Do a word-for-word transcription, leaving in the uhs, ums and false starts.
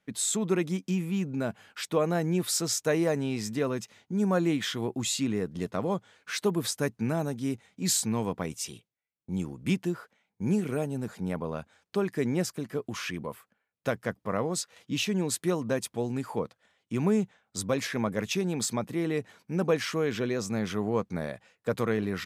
судороги, и видно, что она не в состоянии сделать ни малейшего усилия для того, чтобы встать на ноги и снова пойти. Ни убитых, ни раненых не было, только несколько ушибов, так как паровоз еще не успел дать полный ход, и мы с большим огорчением смотрели на большое железное животное, которое лежало